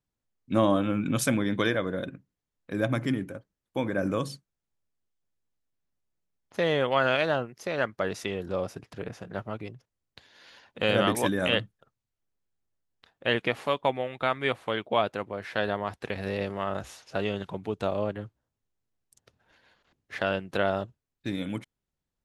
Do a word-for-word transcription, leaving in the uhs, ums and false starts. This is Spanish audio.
No, no, no sé muy bien cuál era, pero el, el de las maquinitas. Supongo que era el dos. Sí, bueno, eran, sí, eran parecidos el dos el tres en las máquinas. Eh, Era me acu- el, pixeleado. el que fue como un cambio fue el cuatro porque ya era más tres D, más salió en el computador, ya de entrada. Sí, mucho.